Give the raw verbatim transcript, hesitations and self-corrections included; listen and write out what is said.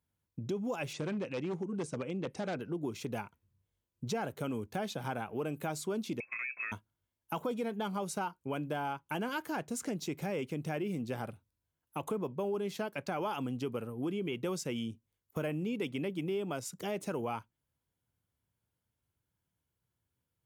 dubu ashirin da ɗari hudu da saba'in da tara da ɗigo shida. Jihar Kano ta shahara wurin kasuwanci da akwai gidan ɗan Hausa wanda a nan aka taskance kayayyakin tarihin jihar. Akwai babban wurin shakatawa a Minjibir, wuri mai dausayi, furanni da gine-gine masu ƙayatarwa.